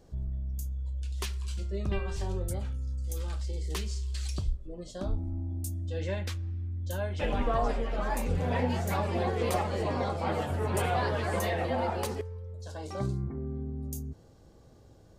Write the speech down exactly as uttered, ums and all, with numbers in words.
Ito yung mga kasama niya, yung mga accessories. Meron siyang charger. Charger. At saka ito.